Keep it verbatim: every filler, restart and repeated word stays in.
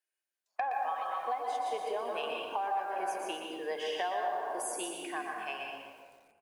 Irvine pledged to donate part of his fee to the Shell the Sea campaign.